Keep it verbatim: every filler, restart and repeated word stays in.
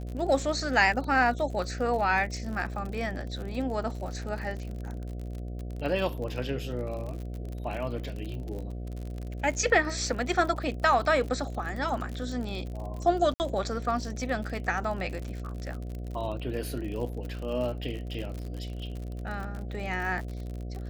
如果说是来的话，坐火车玩其实蛮方便的，就是英国的火车还是挺大的。那那个火车就是环绕着整个英国吗？哎，基本上是什么地方都可以到，倒也不是环绕嘛，就是你通过坐火车的方式，基本可以达到每个地方这样。哦，就类似旅游火车这这样子的形式。嗯，对呀，就